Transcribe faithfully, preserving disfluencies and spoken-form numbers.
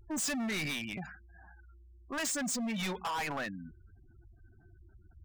Listen to me! Listen to me, you island!